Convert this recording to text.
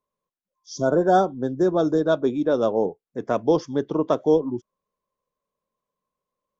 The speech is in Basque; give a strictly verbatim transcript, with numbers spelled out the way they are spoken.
Sarrera mendebaldera begira dago, eta bost metrotako luzera du.